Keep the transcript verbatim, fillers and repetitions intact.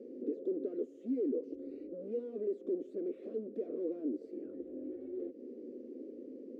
Des contra los cielos, ni hables con semejante arrogancia.